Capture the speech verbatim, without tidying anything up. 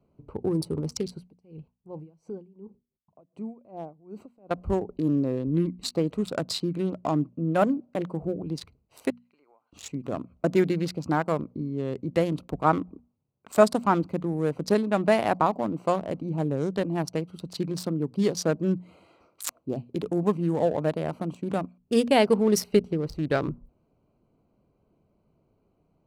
på Odense Universitetshospital, hvor vi også sidder lige nu. Og du er hovedforfatter på en øh, ny statusartikel om non-alkoholisk fedtleversygdom. Og det er jo det, vi skal snakke om i, øh, i dagens program. Først og fremmest kan du øh, fortælle lidt om, hvad er baggrunden for, at I har lavet den her statusartikel, som jo giver sådan ja, et overview over, hvad det er for en sygdom? Ikke alkoholisk fedtleversygdom.